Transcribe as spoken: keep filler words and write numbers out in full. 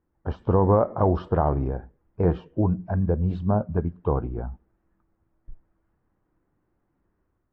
Es troba a Austràlia: és un endemisme de Victòria.